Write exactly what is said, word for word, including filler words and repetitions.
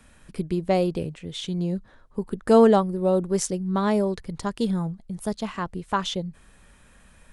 It could be very dangerous, she knew, who could go along the road whistling My Old Kentucky Home in such a happy fashion.